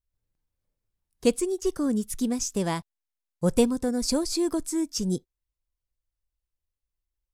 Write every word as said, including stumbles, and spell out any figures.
決議事項につきましては、お手元の招集後通知に